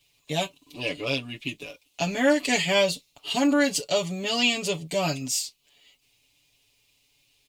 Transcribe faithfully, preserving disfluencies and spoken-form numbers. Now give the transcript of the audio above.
Yeah? Yeah, go ahead and repeat that. America has hundreds of millions of guns.